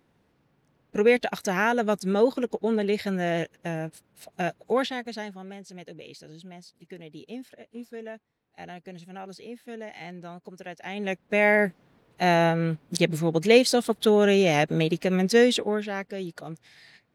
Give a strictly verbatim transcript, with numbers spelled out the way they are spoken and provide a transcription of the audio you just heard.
probeert te achterhalen wat mogelijke onderliggende uh, uh, oorzaken zijn van mensen met obesitas. Dus mensen die kunnen die inv- invullen en dan kunnen ze van alles invullen en dan komt er uiteindelijk per... Um, je hebt bijvoorbeeld leefstijlfactoren, je hebt medicamenteuze oorzaken, je kan